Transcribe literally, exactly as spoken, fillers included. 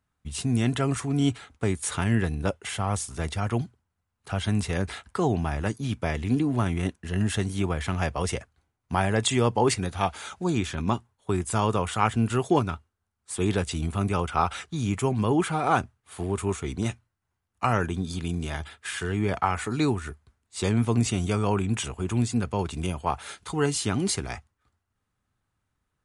女青年张淑妮被残忍地杀死在家中。她生前购买了一百零六万元人身意外伤害保险，买了巨额保险的她为什么会遭到杀身之祸呢？随着警方调查，一桩谋杀案浮出水面。二零一零年十月二十六日，咸丰县一一零指挥中心的报警电话突然响起来。